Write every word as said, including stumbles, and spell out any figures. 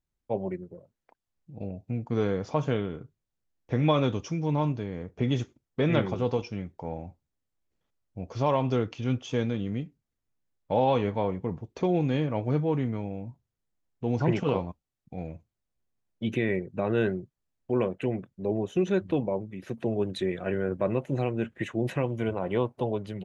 버리는 거야. 어, 음, 근데 사실 백만 해도 충분한데 백이십 맨날 음, 가져다 주니까 어, 그 사람들 기준치에는 이미 아, 얘가 이걸 못 태우네 라고 해버리면 너무 그니까. 상처잖아. 어, 이게 나는, 몰라, 좀 너무 음, 순수했던 마음도 있었던 건지, 아니면 만났던 사람들이 그렇게 좋은 사람들은 아니었던 건지